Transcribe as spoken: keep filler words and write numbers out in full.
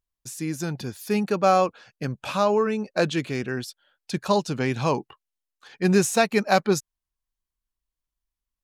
season to think about empowering educators to cultivate hope. In this second episode,